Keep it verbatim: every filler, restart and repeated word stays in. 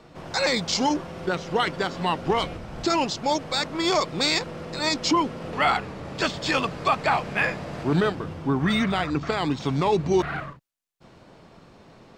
That ain't true. That's right, that's my brother. Tell him Smoke back me up, man. It ain't true. Right. Just chill the fuck out, man. Remember, we're reuniting the family, so no bull...